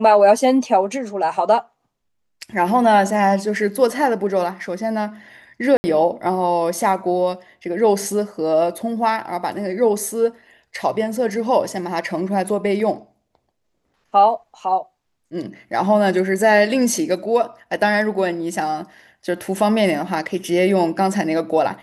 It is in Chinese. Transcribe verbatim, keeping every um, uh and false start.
吧，我要先调制出来。好的。然后呢，现在就是做菜的步骤了。首先呢，热油，然后下锅这个肉丝和葱花，然后把那个肉丝炒变色之后，先把它盛出来做备用。好，好。嗯，然后呢，就是再另起一个锅。哎，当然，如果你想就图方便一点的话，可以直接用刚才那个锅啦。